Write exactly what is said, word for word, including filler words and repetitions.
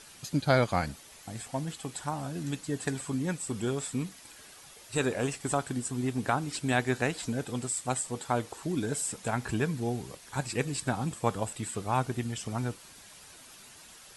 ist ein Teil rein. Ich freue mich total, mit dir telefonieren zu dürfen. Ich hätte ehrlich gesagt in diesem Leben gar nicht mehr gerechnet und das, was total cool ist, dank Limbo hatte ich endlich eine Antwort auf die Frage, die mir schon lange